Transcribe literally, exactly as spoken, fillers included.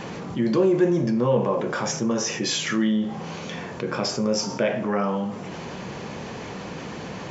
You don't even need to know about the customer's history, the customer's background.